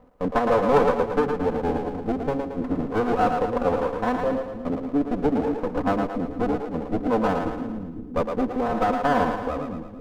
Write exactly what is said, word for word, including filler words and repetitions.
and find out more about the history of the movement, including early aspects of our content and exclusive videos of behind-the-scenes footage from Digital Mind. Web Patreon dot com.